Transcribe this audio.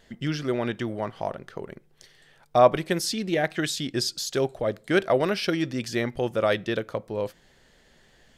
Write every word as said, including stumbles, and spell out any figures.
We usually want to do one hot encoding. Uh, but you can see the accuracy is still quite good. I want to show you the example that I did a couple of